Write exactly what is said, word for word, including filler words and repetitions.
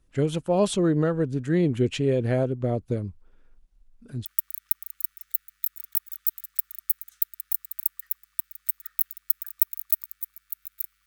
Joseph also remembered the dreams which he had had about them. And